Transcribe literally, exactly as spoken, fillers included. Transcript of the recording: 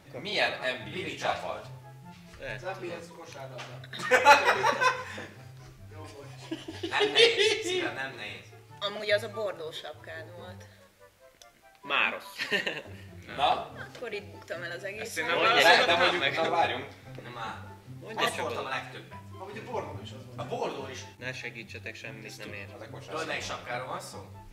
Milyen en bé á csapat? Az en bé á kosárlabda. Jó volt. Nem nehéz, szívem, nem nehéz. Amúgy az a bordó sapkád volt. Máros. Na? Akkor itt buktam el az egészet. De mondjuk, na várjunk. Nem áll. Azt voltam a legtöbbet. Amúgy a bordó is az volt. A bordó is. Ne segítsetek, semmit nem ér. Tudod, melyik sapkáról van szó?